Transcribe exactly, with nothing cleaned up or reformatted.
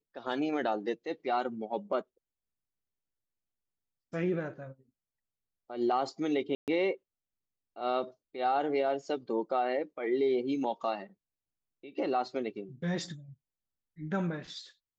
कहानी में डाल देते प्यार मोहब्बत। सही रहता है भाई। और लास्ट में लिखेंगे अ, प्यार व्यार सब धोखा है, पढ़ ले यही मौका है। ठीक है, लास्ट में लिखेंगे। बेस्ट भाई, एकदम बेस्ट।